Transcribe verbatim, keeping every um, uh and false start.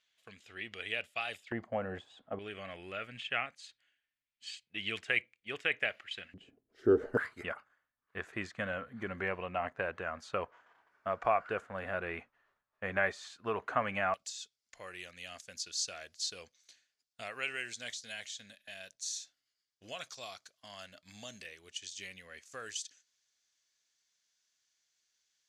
from three, but he had five three-pointers, I believe, on eleven shots. You'll take you'll take that percentage. Sure. Yeah. If he's gonna gonna be able to knock that down. So uh, Pop definitely had a a nice little coming out party on the offensive side. So uh, Red Raiders next in action at one o'clock on Monday, which is January first.